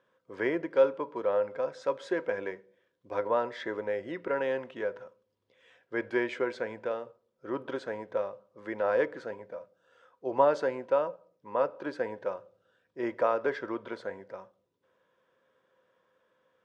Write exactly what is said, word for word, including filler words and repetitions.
वेद कल्प पुराण का सबसे पहले भगवान शिव ने ही प्रणयन किया था। विद्वेश्वर संहिता, रुद्र संहिता, विनायक संहिता, उमा संहिता, मातृ संहिता, एकादश रुद्र संहिता।